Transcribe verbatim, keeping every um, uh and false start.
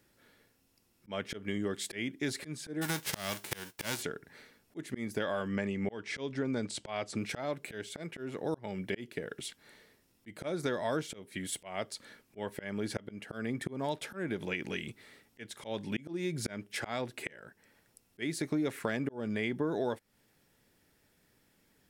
Much of New York State is considered a childcare desert, which means there are many more children than spots in childcare centers or home daycares. Because there are so few spots, more families have been turning to an alternative lately. It's called legally exempt childcare. Basically, a friend or a neighbor or a